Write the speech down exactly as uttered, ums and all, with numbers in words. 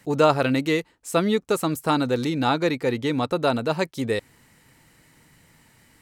ಉದಾಹರಣೆಗೆ, ಸಂಯುಕ್ತ ಸಂಸ್ಥಾನದಲ್ಲಿ ನಾಗರಿಕರಿಗೆ ಮತದಾನದ ಹಕ್ಕಿದೆ.